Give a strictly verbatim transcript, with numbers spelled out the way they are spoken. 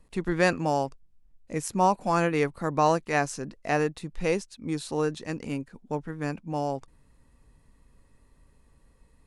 To prevent mold, a small quantity of carbolic acid added to paste, mucilage, and ink will prevent mold.